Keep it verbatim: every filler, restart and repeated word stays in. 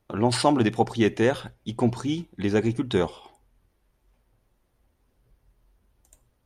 L'ensemble des propriétaires, y compris les agriculteurs.